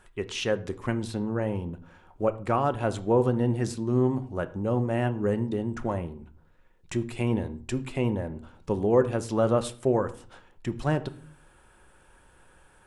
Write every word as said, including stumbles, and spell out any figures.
It shed the crimson rain. What God has woven in his loom, let no man rend in twain. To Canaan, to Canaan, the Lord has led us forth, to plant